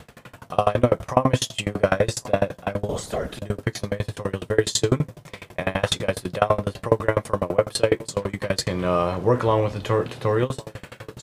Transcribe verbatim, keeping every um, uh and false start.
Uh, I know I promised you guys that I will start to do Pixelmania tutorials very soon, and I asked you guys to download this program for my website so you guys can uh, work along with the tutorials.